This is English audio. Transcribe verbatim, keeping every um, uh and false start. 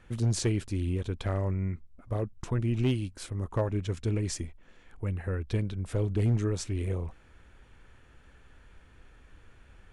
lived in safety at a town about twenty leagues from the cottage of De Lacy, when her attendant fell dangerously ill.